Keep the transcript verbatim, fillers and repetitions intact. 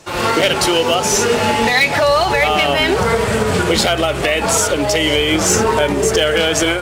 We had a tour bus. Very cool, very um, pimpin'. We just had like beds and T Vs and stereos in it.